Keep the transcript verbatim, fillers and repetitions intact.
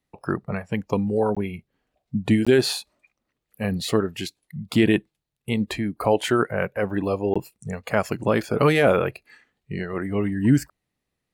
group. And I think the more we do this and sort of just get it into culture at every level of, you know, Catholic life, that, oh yeah, like you go to, you go to your youth